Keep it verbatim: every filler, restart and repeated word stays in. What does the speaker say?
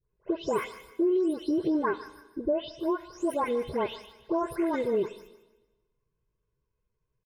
कुत्ता मिनिटनि उनाव बे पस्ट हगारनायखौ स्कर खालामगोन।